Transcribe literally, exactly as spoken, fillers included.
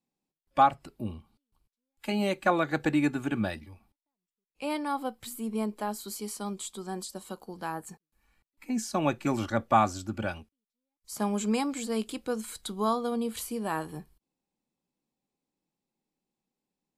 Parte um. Quem é aquela rapariga de vermelho? É a nova presidente da Associação de Estudantes da Faculdade. Quem são aqueles rapazes de branco? São os membros da equipa de futebol da universidade.